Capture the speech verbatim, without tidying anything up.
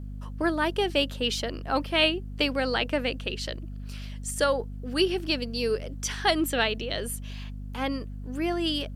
were like a vacation, okay? They were like a vacation. So we have given you tons of ideas, and really